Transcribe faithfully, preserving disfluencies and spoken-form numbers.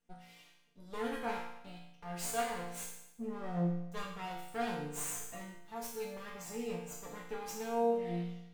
learn about ourselves from by friends and possibly magazines, but like there was no